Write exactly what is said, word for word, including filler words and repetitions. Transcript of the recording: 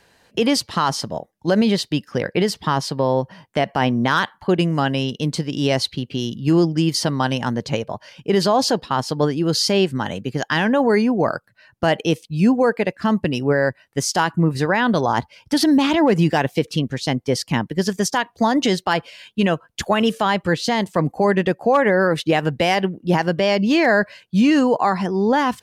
It is possible. Let me just be clear. It is possible that by not putting money into the E S P P, you will leave some money on the table. It is also possible that you will save money because I don't know where you work, but if you work at a company where the stock moves around a lot, it doesn't matter whether you got a fifteen percent discount because if the stock plunges by, you know, twenty-five percent from quarter to quarter, or you have a bad, you have a bad year, you are left